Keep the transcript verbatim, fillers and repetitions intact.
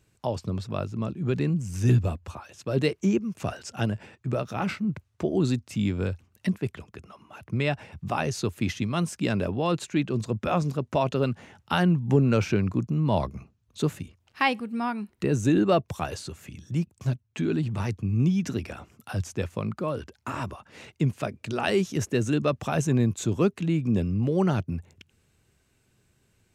ausnahmsweise mal über den Silberpreis, weil der ebenfalls eine überraschend positive Entwicklung genommen hat. Mehr weiß Sophie Schimanski an der Wall Street, unsere Börsenreporterin. Einen wunderschönen guten Morgen, Sophie. Hi, guten Morgen. Der Silberpreis, Sophie, liegt natürlich weit niedriger als der von Gold. Aber im Vergleich ist der Silberpreis in den zurückliegenden Monaten